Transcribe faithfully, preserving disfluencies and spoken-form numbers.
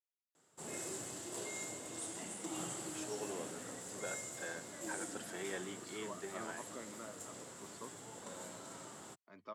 شغل ولا بقت حاجة ترفيهية ليك؟ ايه هو الدنيا انا معاك؟ بفكر ان انا اخد كورسات. آه، انت